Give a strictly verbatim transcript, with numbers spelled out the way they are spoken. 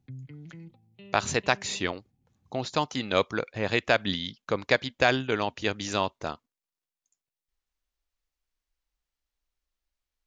Par cette action, Constantinople est rétablie comme capitale de l'Empire byzantin.